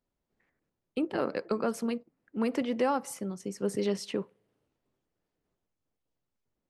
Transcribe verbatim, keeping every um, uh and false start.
Então, eu, eu gosto muito, muito de The Office, não sei se você já assistiu.